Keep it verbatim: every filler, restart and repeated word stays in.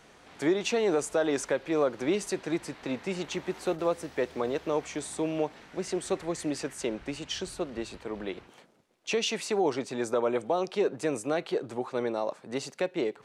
Тверичане достали из копилок двести тридцать три тысячи пятьсот двадцать пять монет на общую сумму восемьсот восемьдесят семь тысяч шестьсот десять рублей. Чаще всего жители сдавали в банке дензнаки двух номиналов – десять копеек,